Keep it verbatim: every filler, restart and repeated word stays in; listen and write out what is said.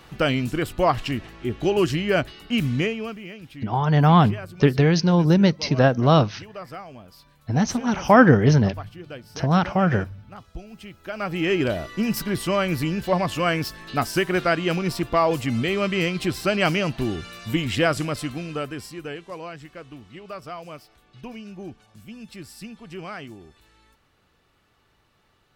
entre esporte, ecologia e meio ambiente. And on and on. There, there is no limit to that love. And that's a lot harder, isn't it? It's a lot harder. Na Ponte Canavieira. Inscrições e informações na Secretaria Municipal de Meio Ambiente e Saneamento. vigésima segunda Descida Ecológica do Rio das Almas, domingo, vinte e cinco de maio.